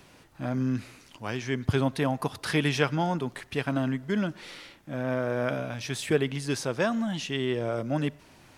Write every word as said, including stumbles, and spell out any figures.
Euh, ouais, je vais me présenter encore très légèrement. Donc, Pierre-Alain Lucbulle. Euh, je suis à l'église de Saverne. J'ai euh, mon époux